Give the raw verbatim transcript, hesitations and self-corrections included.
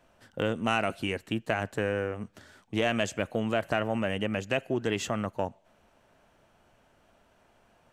már aki érti, tehát ugye em es-be konvertál van benne egy em es dekóder, és annak a